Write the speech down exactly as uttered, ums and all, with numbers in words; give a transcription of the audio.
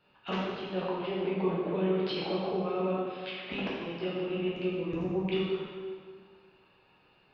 Abagize ako kajagari muri urwo rugo bikekwa ko baba bidegemvya muri bimwe mu bihugu byo